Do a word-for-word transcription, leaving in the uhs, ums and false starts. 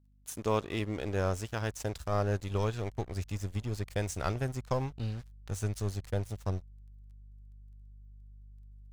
sitzen dort eben in der Sicherheitszentrale die Leute und gucken sich diese Videosequenzen an, wenn sie kommen. Mhm. Das sind so Sequenzen von